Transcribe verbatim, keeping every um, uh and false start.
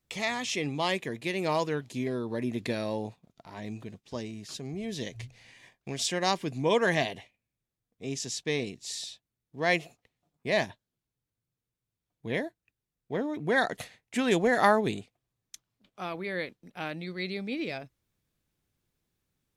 Cash and Mike are getting all their gear ready to go. I'm going to play some music. I'm going to start off with Motorhead, Ace of Spades. Right, yeah. Where? Where? Where? Julia, where are we? Uh, we are at uh, New Radio Media.